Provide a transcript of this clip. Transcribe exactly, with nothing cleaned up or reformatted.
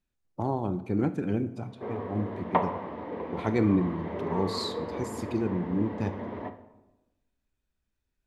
اه، الكلمات الاغاني بتاعته فيها عمق كده، وحاجه من التراث، وتحس كده ان انت